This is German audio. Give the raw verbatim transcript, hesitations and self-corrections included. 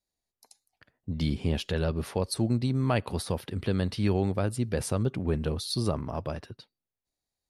Die Hersteller bevorzugen die Microsoft-Implementierung, weil sie besser mit Windows zusammenarbeitet.